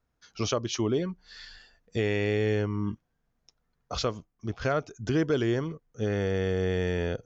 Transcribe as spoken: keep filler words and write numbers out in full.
שלושה בישולים. עכשיו, מבחינת דריבלים,